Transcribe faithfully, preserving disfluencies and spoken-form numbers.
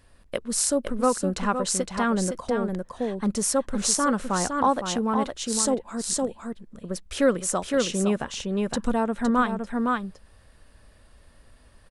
It was so provoking to have her sit down in the cold, and to so personify all that she wanted so ardently. It was purely selfish, she knew that, to put out of her mind.